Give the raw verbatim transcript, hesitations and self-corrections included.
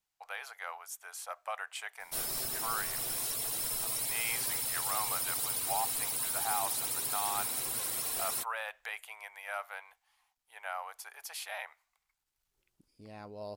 couple days ago was this uh, butter chicken curry. It was amazing, the aroma that was wafting through the house, and the naan uh, bread baking in the oven. You know, it's a, it's a shame. Yeah, well,